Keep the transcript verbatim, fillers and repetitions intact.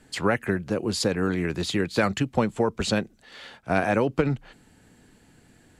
It's a record that was set earlier this year. It's down two point four percent uh, at open.